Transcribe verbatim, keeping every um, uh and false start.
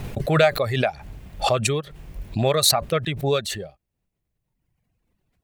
କୁକୁଡ଼ା କହିଲା, ହଜୁର, ମୋର ସାତଟି ପୁଅ ଝିଅ।